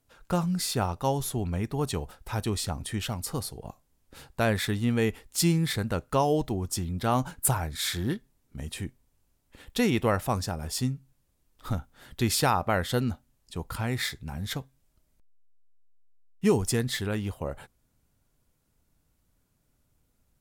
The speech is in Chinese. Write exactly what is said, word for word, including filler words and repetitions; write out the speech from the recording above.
刚下高速没多久，他就想去上厕所，但是因为精神的高度紧张，暂时没去。这一段放下了心，哼，这下半身呢就开始难受。又坚持了一会儿，